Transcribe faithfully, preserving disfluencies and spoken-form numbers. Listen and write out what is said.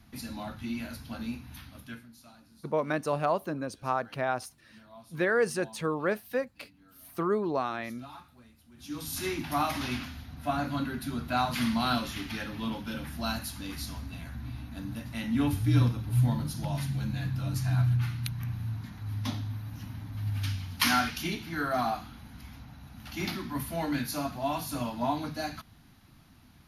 M R P has plenty of different sizes. About mental health in this podcast, there is a terrific through line. Which you'll see probably five hundred to one thousand miles, you'll get a little bit of flat space on there. And, and you'll feel the performance loss when that does happen. Now to keep your, uh, keep your performance up also, along with that